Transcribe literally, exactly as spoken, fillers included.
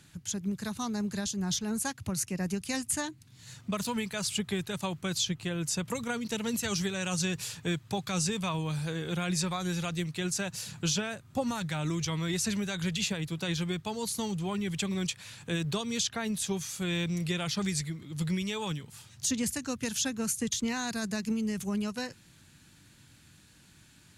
Przed mikrofonem Grażyna Szlęzak, Polskie Radio Kielce. Bartłomiej Kasprzyk, T V P trzy Kielce. Program Interwencja już wiele razy pokazywał, realizowany z Radiem Kielce, że pomaga ludziom. Jesteśmy także dzisiaj tutaj, żeby pomocną dłoń wyciągnąć do mieszkańców Gieraszowic w gminie Łoniów. trzydziestego pierwszego stycznia Rada Gminy w Łoniowie